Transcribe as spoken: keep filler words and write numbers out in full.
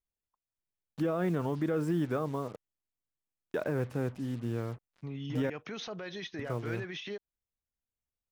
Ya aynen o biraz iyiydi ama ya evet evet iyiydi ya. Ya Diğer yapıyorsa bence işte ya kaldı ya. böyle bir şey